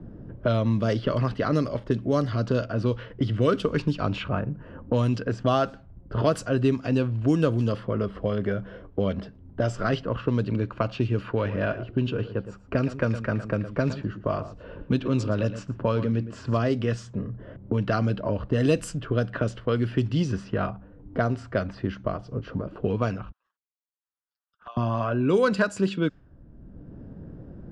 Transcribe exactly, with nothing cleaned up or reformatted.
Ähm, weil ich ja auch noch die anderen auf den Ohren hatte. Also ich wollte euch nicht anschreien. Und es war trotz alledem eine wunder wundervolle Folge. Und das reicht auch schon mit dem Gequatsche hier vorher. Ich wünsche euch jetzt ganz, ganz, ganz, ganz, ganz viel Spaß mit unserer letzten Folge mit zwei Gästen. Und damit auch der letzten Tourette-Cast-Folge für dieses Jahr. Ganz, ganz viel Spaß und schon mal frohe Weihnachten. Hallo und herzlich willkommen.